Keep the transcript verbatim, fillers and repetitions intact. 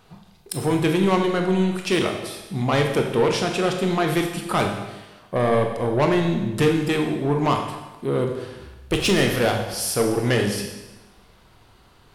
vom deveni oameni mai buni unii cu ceilalți, mai iertători și în același timp mai verticali, oameni demni de urmat. Pe cine ai vrea să urmezi